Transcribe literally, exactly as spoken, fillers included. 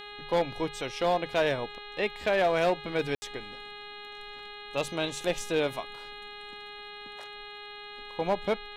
Kom, goed zo, Sean, ik ga je helpen. Ik ga jou helpen met wiskunde. Dat is mijn slechtste vak. Kom op, hup.